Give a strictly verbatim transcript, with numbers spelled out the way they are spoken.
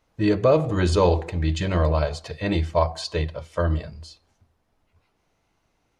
The above result can be generalized to any Fock state of fermions.